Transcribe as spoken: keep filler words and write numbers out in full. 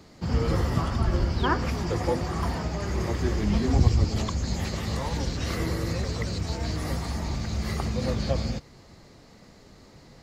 Ha? Der Bock hat hier den Limo was gemacht.